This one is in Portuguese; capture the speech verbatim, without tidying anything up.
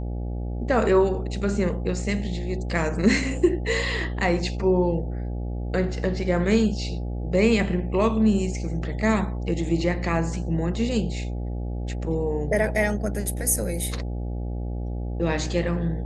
Então, eu, tipo assim, eu sempre divido casa, né? Aí, tipo, ant- antigamente, bem, a prim- logo no início que eu vim pra cá, eu dividi a casa, assim, com um monte de gente. Tipo, Era- eram quantas pessoas? eu acho que eram